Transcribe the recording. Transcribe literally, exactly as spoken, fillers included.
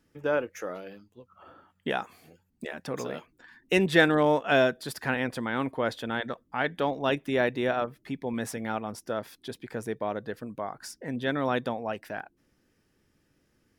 Give that a try. Yeah, yeah, totally. So. In general, uh, just to kind of answer my own question, I don't, I don't like the idea of people missing out on stuff just because they bought a different box. In general, I don't like that.